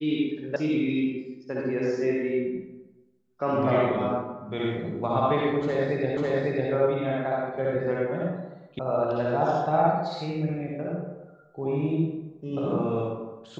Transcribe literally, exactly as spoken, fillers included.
अस्सी degree Celsius से भी कम तापमान। बिल्कुल, वहाँ पे कुछ ऐसे जगह ऐसे जगह भी है अंटार्कटिका डेजर्ट में कि लगातार छह महीने तक कोई